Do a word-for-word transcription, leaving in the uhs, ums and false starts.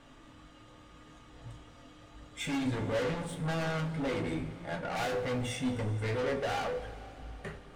She's a very smart lady, and I think she can figure it out.